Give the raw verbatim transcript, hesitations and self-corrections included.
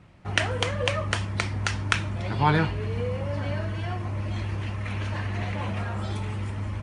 พอเร็ว